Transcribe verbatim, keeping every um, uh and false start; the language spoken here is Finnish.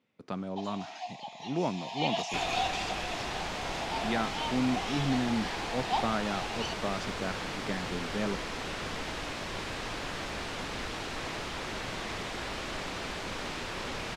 jota me ollaan luonto, luontosuhteessa. Ja kun ihminen ottaa ja ottaa sitä ikään kuin velkaa,